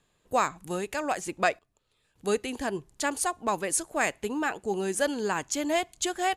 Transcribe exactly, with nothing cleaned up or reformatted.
quả với các loại dịch bệnh. Với tinh thần chăm sóc bảo vệ sức khỏe tính mạng của người dân là trên hết, trước hết,